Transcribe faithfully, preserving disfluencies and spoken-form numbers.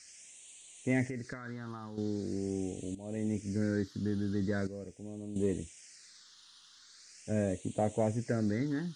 Quem é aquele carinha lá, o, o Moreninho que ganhou esse B B B de agora, como é o nome dele? É, que tá quase também, né?